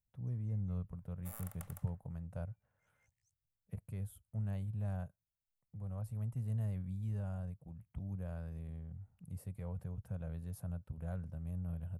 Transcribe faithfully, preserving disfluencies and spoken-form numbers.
estuve viendo de Puerto Rico que te puedo comentar es que es una isla, bueno, básicamente llena de vida, de cultura, de... dice que a vos te gusta la belleza natural también, ¿no? De las